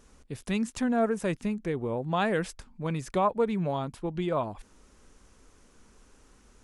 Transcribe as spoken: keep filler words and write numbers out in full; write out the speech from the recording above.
If things turn out as I think they will, Myerst, when he's got what he wants, will be off.